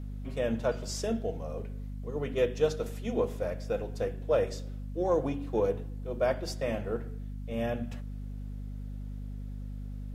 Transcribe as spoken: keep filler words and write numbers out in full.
We can touch a simple mode where we get just a few effects that will take place, or we could go back to standard and